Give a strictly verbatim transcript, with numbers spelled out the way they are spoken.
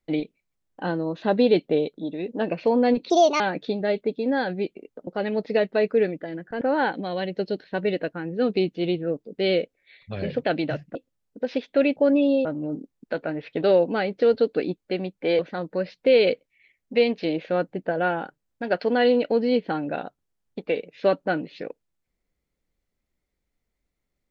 り、あの、寂れている。なんかそんなに綺麗な近代的なビお金持ちがいっぱい来るみたいな感じは、まあ割とちょっと寂れた感じのビーチリゾートで、で、そはい。旅だった。私一人子に、あの、だったんですけど、まあ一応ちょっと行ってみて、お散歩して、ベンチに座ってたら、なんか隣におじいさんが来て座ったんですよ。